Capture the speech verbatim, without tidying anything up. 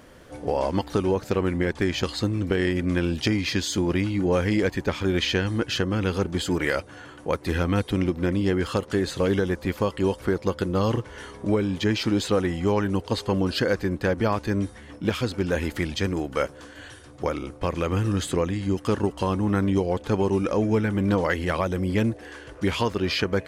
ومقتل أكثر من مئتي شخص بين الجيش السوري وهيئة تحرير الشام شمال غرب سوريا، واتهامات لبنانية بخرق إسرائيل لاتفاق وقف إطلاق النار، والجيش الإسرائيلي يعلن قصف منشأة تابعة لحزب الله في الجنوب. والبرلمان الأسترالي يقر قانونا يعتبر الأول من نوعه عالميا بحظر الشبكة